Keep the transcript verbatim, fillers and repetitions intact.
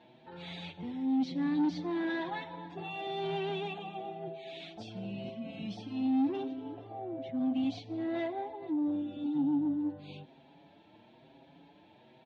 登上山顶，去寻迷雾中的身影。